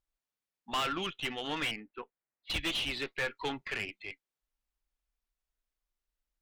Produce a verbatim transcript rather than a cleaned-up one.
ma all'ultimo momento si decise per Concrete.